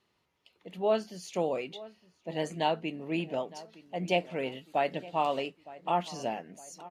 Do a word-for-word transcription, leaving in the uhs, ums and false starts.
It was destroyed, but has now been rebuilt and decorated by Nepali artisans.